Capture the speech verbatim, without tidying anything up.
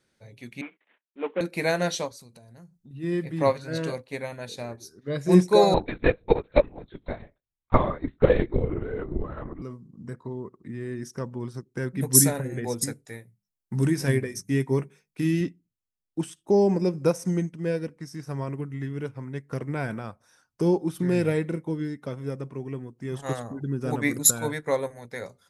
है, क्योंकि लोकल किराना शॉप्स होता है ना, ये भी प्रोविजन है। स्टोर, किराना शॉप्स, वैसे उनको इसका बिजनेस बहुत कम हो चुका है। हाँ, इसका एक और वो है, मतलब देखो ये इसका बोल सकते हैं कि बुरी साइड नुकसान है बोल इसकी, सकते हैं। बुरी साइड है हम्म इसकी एक और, कि उसको मतलब दस मिनट में अगर किसी सामान को डिलीवर हमने करना है ना, तो उसमें हम्म राइडर को भी काफी ज्यादा प्रॉब्लम होती है, उसको हाँ, स्पीड में वो जाना भी, पड़ता उसको है। भी प्रॉब्लम होते हैं।